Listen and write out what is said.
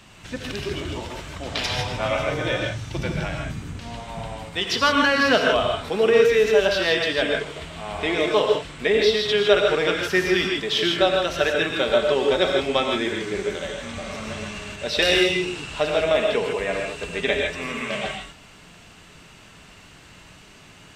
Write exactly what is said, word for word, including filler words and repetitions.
でプルプルとこうならだけで絶対ないで一番大事なのはこの冷静さが試合中にあるかどうかっていうのと練習中からこれが癖づいて習慣化されてるかがどうかで本番でできるかじゃないか試合始まる前に今日これやろうってできないじゃないですか、うん